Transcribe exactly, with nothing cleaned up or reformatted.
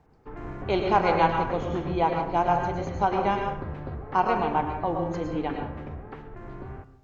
Elkarren arteko zubiak garatzen ez badira, harremanak ahultzen dira.